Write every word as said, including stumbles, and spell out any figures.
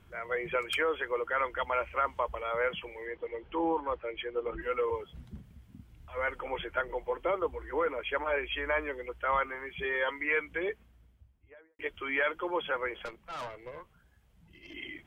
la reinserción, se colocaron cámaras trampa para ver su movimiento nocturno, están yendo los biólogos a ver cómo se están comportando, porque bueno, hacía más de cien años que no estaban en ese ambiente y había que estudiar cómo se reinsertaban, ¿no? Y